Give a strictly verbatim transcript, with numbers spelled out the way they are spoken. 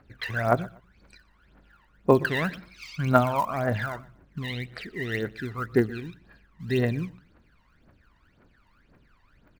here. Okay, now I have make a pivot table. Then